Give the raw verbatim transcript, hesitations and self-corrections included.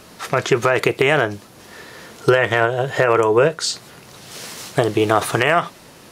once you break it down and learn how, how it all works. That'll be enough for now.